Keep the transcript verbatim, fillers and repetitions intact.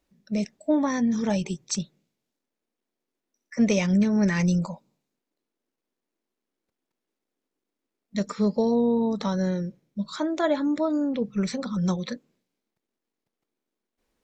매콤한 후라이드 있지. 근데 양념은 아닌 거. 근데 그거 나는 막 한 달에 한 번도 별로 생각 안 나거든?